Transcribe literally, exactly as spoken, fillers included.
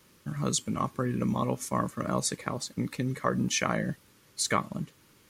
Her husband operated a model farm from Elsick House in Kincardineshire, Scotland.